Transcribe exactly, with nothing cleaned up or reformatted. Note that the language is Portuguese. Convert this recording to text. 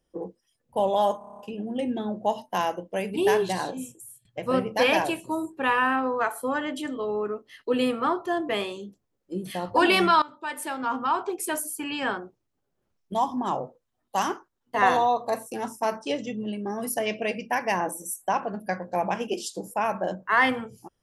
coloque um limão cortado para evitar Ixi, gases. É vou evitar ter gases. que comprar a folha de louro, o limão também. Exatamente. O limão pode ser o normal ou tem que ser o siciliano? Normal, tá? Tá. Coloca assim as fatias de limão, isso aí é para evitar gases, tá? Para não ficar com aquela barriga estufada. Ai, não.